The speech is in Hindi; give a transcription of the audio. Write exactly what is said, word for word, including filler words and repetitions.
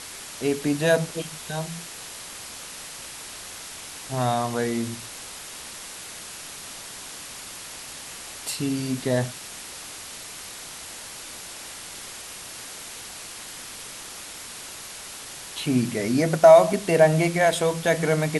एपीजे अब्दुल कलाम। हाँ भाई। ठीक है। ठीक है, ये बताओ कि तिरंगे के अशोक चक्र में